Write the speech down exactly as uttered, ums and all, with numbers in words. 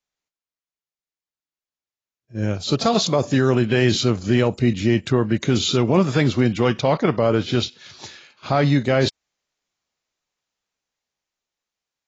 Yeah. So tell us about the early days of the L P G A Tour, because uh, one of the things we enjoy talking about is just how you guys